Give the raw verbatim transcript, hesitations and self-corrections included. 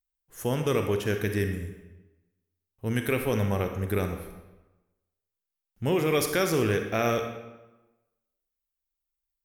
Фонда Рабочей Академии. У микрофона Марат Мигранов. Мы уже рассказывали о